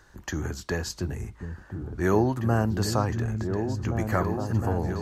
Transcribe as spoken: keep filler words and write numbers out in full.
to his destiny, the old man decided to become involved